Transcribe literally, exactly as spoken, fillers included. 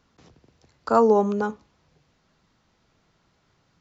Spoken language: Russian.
коломна